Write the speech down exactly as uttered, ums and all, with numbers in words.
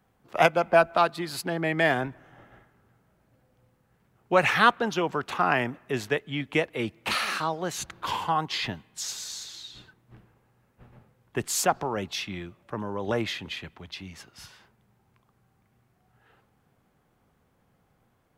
If I have that bad thought, in Jesus' name, amen. What happens over time is that you get a calloused conscience that separates you from a relationship with Jesus.